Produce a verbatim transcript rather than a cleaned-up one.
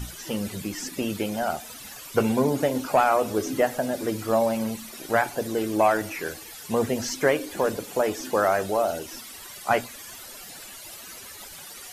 seemed to be speeding up. The moving cloud was definitely growing rapidly larger, moving straight toward the place where I was. I